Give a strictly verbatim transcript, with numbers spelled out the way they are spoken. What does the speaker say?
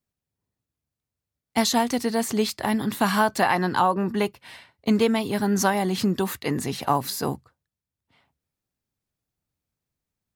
Er schaltete das Licht ein und verharrte einen Augenblick, indem er ihren säuerlichen Duft in sich aufsog.